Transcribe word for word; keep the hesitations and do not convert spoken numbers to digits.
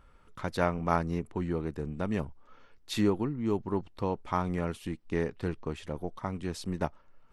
가장 많이 보유하게 된다며 지역을 위협으로부터 방해할 수 있게 될 것이라고 강조했습니다.